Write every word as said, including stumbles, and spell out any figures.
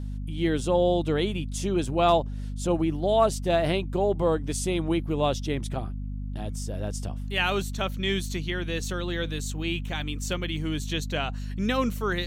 years old, or eighty-two as well. So we lost uh, Hank Goldberg the same week we lost James Caan. That's uh, that's tough. Yeah, it was tough news to hear this earlier this week. I mean, somebody who is just uh, known for